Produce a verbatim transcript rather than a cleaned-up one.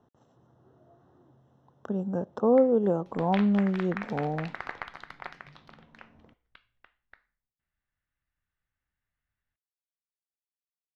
приготовили огромную еду.